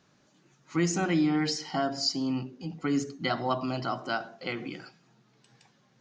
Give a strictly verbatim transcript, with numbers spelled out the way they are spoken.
Recent years have seen increased development of the area.